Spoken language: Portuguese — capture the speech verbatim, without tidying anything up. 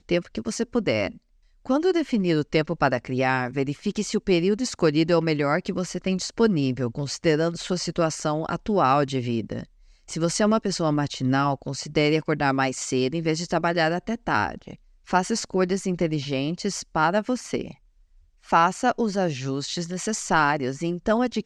tempo que você puder. Quando definir o tempo para criar, verifique se o período escolhido é o melhor que você tem disponível, considerando sua situação atual de vida. Se você é uma pessoa matinal, considere acordar mais cedo em vez de trabalhar até tarde. Faça escolhas inteligentes para você. Faça os ajustes necessários e então adquira